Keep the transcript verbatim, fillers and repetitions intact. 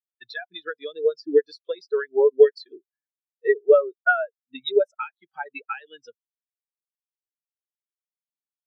the Japanese were the only ones who were displaced during World War Two. It, well, uh, the U S occupied the islands of